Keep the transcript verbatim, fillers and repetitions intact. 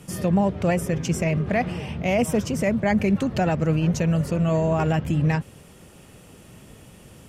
Questo motto esserci sempre è esserci sempre anche in tutta la provincia e non solo a Latina.